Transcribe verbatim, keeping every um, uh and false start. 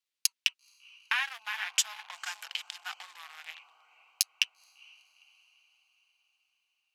Aro maratong okadho e gima oluorore.